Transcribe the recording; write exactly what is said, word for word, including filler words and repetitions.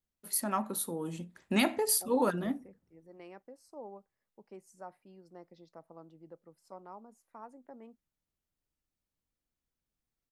profissional que eu sou hoje. Nem a Com pessoa, né? certeza, e nem a pessoa, porque esses desafios, né, que a gente está falando de vida profissional, mas fazem também